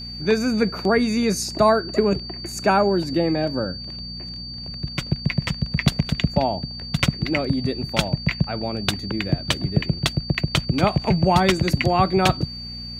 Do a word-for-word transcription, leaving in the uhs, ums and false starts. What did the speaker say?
This is the craziest start to a Skywars game ever. Fall. No, you didn't fall. I wanted you to do that, but you didn't. No, why is this block not...